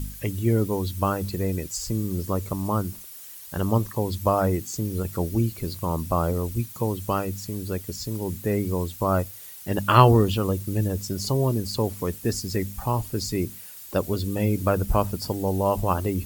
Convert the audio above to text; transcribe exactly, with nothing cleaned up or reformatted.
a year goes by today and it seems like a month, and a month goes by, it seems like a week has gone by, or a week goes by, it seems like a single day goes by, and hours are like minutes, and so on and so forth. This is a prophecy that was made by the Prophet sallallahu alaihi